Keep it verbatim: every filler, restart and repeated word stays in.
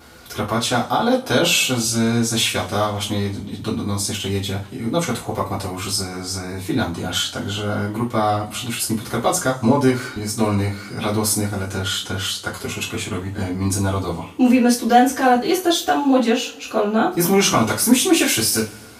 Podkarpacia, ale też z, ze świata. Właśnie do, do nas jeszcze jedzie na przykład chłopak Mateusz z, z Finlandii aż. Także grupa przede wszystkim podkarpacka, młodych, zdolnych, radosnych, ale też, też tak troszeczkę się robi międzynarodowo. Mówimy studencka, ale jest też tam młodzież szkolna? Jest młodzież szkolna, tak. Zmieścimy się wszyscy.